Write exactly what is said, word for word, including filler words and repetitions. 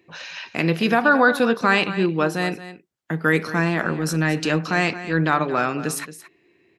And if you've ever worked with a client who wasn't a great client or was an ideal client, you're not alone. This